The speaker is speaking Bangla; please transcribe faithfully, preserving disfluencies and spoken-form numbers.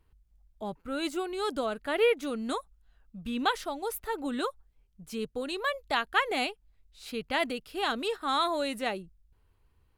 অপ্রয়োজনীয় দরকারের জন্য বীমা সংস্থাগুলো যে পরিমাণ টাকা নেয় সেটা দেখে আমি হাঁ হয়ে যাই।